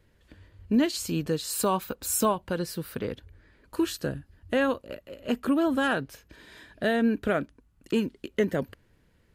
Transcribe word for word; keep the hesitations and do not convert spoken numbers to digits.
Nascidas só, só para sofrer. Custa. É, é, é crueldade. Hum, pronto. E, então,